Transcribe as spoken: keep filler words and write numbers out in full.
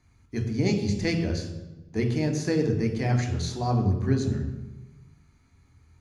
If the Yankees take us, they can't say that they captured a slovenly prisoner.